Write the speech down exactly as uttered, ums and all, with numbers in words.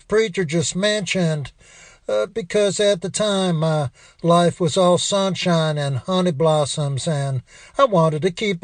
preacher just mentioned, uh, because at the time my life was all sunshine and honey blossoms, and I wanted to keep